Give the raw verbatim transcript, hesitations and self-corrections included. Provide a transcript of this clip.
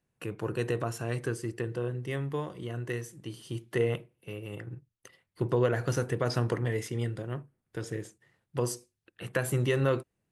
que por qué te pasa esto si en todo el tiempo y antes dijiste eh, que un poco las cosas te pasan por merecimiento, ¿no? Entonces, vos estás sintiendo